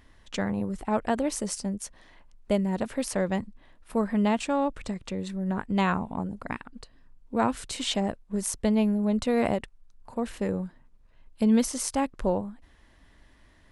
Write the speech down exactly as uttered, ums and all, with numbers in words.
journey without other assistance than that of her servant, for her natural protectors were not now on the ground. Ralph Touchet was spending the winter at Corfu, and Missus Stackpole